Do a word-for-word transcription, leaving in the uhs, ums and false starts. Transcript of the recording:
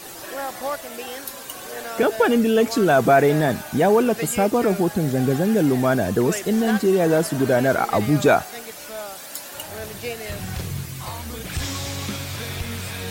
Kamfanin dillancin labarai nan ya wallafa sabon rahoton zanga-zangar lumana da wasu 'yan Najeriya za su gudanar a Abuja.